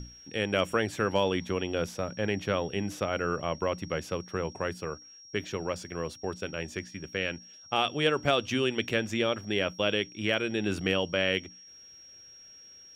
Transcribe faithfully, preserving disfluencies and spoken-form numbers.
And uh, Frank Seravalli joining us, uh, N H L Insider, uh, brought to you by South Trail Chrysler. Big Show, Russick and Rose, Sports at nine sixty The Fan. Uh, we had our pal Julian McKenzie on from The Athletic. He had it in his mailbag.